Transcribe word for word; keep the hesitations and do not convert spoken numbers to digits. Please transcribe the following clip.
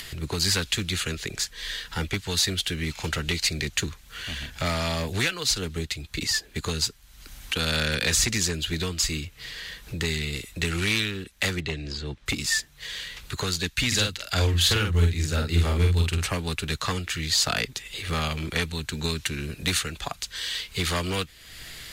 because these are two different things, and people seems to be contradicting the two. Mm-hmm. Uh, we are not celebrating peace because uh, as citizens we don't see the the real evidence of peace. Because the peace that I will celebrate is that if I'm able to travel to the countryside, if I'm able to go to different parts, if I'm not